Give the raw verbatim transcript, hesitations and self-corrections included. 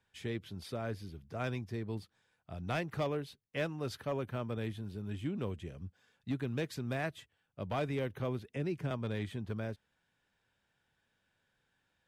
shapes and sizes of dining tables, uh, nine colors, endless color combinations. And as you know, Jim, you can mix and match uh, by the art colors, any combination to match